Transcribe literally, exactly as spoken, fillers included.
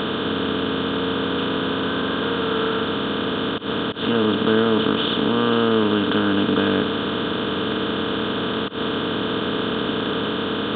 Yeah, those barrels are slowly turning back.